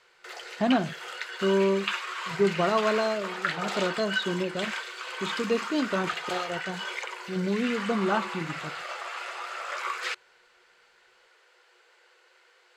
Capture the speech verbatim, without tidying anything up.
है ना? तो जो बड़ा वाला हाथ रहता है सोने का, उसको देखते हैं कहाँ छुपाया रहता है? वो मूवी एकदम लास्ट में दिखाता है।